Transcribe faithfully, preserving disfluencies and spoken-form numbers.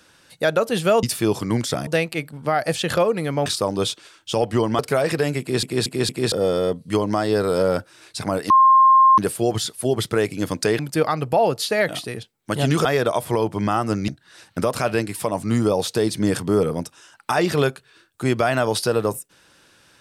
Ja, dat is wel niet veel genoemd zijn. Denk ik, waar F C Groningen... Standers zal Bjorn Meijer krijgen, denk ik, is, is, is, is uh, Bjorn Meijer, uh, zeg maar, in de voorbes- voorbesprekingen van tegen... aan de bal het sterkste ja. is. Want ja. je nu ga je de afgelopen maanden niet... En dat gaat denk ik vanaf nu wel steeds meer gebeuren. Want eigenlijk kun je bijna wel stellen dat...